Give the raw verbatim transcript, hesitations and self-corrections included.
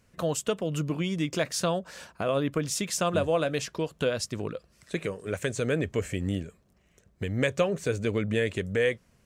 Constat pour du bruit, des klaxons. Alors, les policiers qui semblent mmh. avoir la mèche courte à ce niveau-là. Tu sais que la fin de semaine n'est pas finie, là. Mais mettons que ça se déroule bien à Québec,